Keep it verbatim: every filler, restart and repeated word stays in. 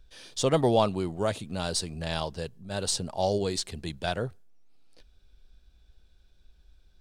So number one, we're recognizing now that medicine always can be better.